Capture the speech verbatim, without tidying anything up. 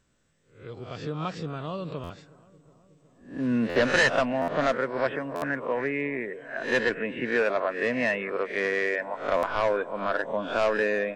Preocupación máxima, ¿no, don Tomás? Siempre estamos con la preocupación con el COVID desde el principio de la pandemia y creo que hemos trabajado de forma responsable